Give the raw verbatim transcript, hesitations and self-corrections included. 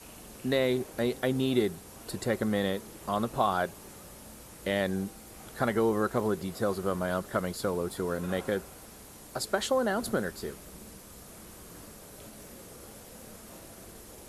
Nay, I, I needed to take a minute on the pod and kind of go over a couple of details about my upcoming solo tour and make a, a special announcement or two.